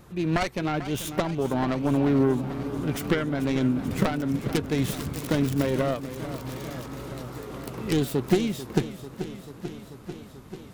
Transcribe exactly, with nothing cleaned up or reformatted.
Mike and I just stumbled on it when we were experimenting and trying to get these things made up. Is that these